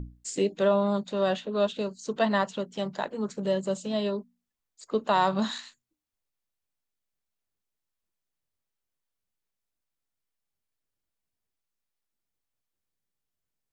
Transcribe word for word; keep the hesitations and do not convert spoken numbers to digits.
Se pronto, eu acho que eu gosto que o Supernatural tinha um bocado de música delas assim, aí eu escutava.